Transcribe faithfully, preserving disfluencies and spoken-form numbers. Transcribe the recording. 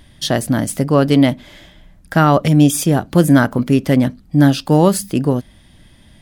šesnaeste. godine kao emisija pod znakom pitanja. Naš gost i gost